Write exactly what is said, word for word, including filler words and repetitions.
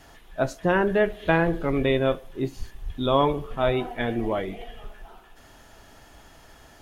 A standard tank container is long, high and wide.